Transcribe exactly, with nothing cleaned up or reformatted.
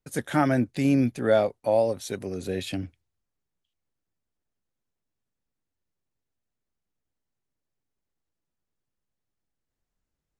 It's a common theme throughout all of civilization.